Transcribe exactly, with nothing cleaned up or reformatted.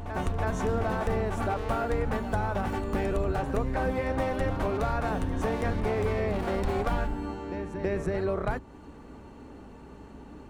La ciudad está pavimentada, pero las trocas vienen empolvadas, señal que vienen y van desde, desde los ranchos.